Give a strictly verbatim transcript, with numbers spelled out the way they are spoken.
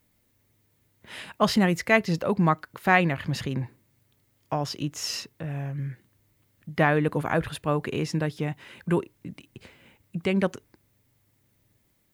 Als je naar iets kijkt, is het ook mak- fijner misschien. Als iets um, duidelijk of uitgesproken is. En dat je... Ik bedoel, ik denk dat